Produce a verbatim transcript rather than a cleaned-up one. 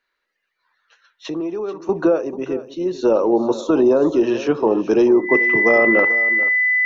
Siniriwe mvuga ibihe byiza uwo musore yangejejeho mbere y'uko tubana.